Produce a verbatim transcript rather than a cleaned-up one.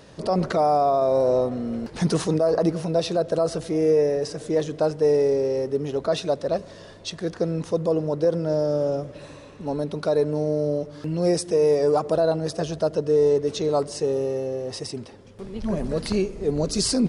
Important ca pentru fundaș, adică fundaș și lateral să fie, să fie ajutați de, de mijlocași și laterali și cred că în fotbalul modern, în momentul în care nu, nu este, apărarea nu este ajutată de, de ceilalți, se, se simte. Nu, emoții, emoții sunt.